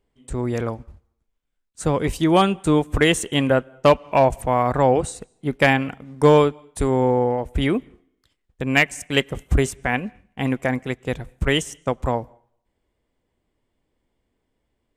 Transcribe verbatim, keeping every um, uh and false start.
to yellow. So if you want to freeze in the top of uh, rows, you can go to view, the next click freeze pen, and you can click here freeze top row.